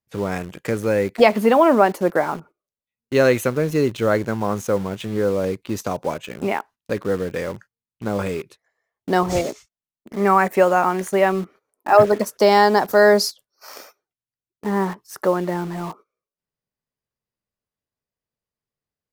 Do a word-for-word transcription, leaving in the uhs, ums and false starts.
to end because like yeah, because you don't want to run to the ground. Yeah, like sometimes you drag them on so much, and you're like you stop watching. Yeah, like Riverdale. No hate. No hate. No, I feel that honestly. I'm. I was like a stan at first. Ah, it's going downhill.